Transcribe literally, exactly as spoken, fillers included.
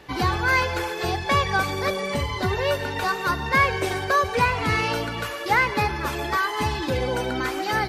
Chào ơi, nhiều bé còn ít tuổi, còn học nói điều tốt lẽ hay, chớ nên học lo hay liều mà nhớ